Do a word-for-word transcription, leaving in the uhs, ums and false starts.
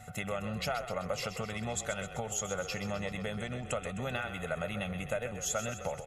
Lo ha annunciato l'ambasciatore di Mosca nel corso della cerimonia di benvenuto alle due navi della Marina Militare russa nel porto